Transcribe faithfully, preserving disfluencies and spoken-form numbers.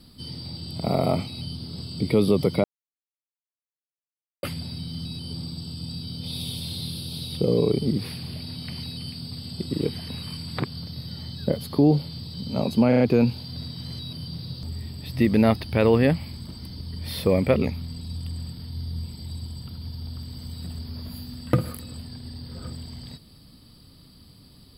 uh, because of the car. So, yep, that's cool. Now it's my turn. It's deep enough to pedal here, so I'm pedaling.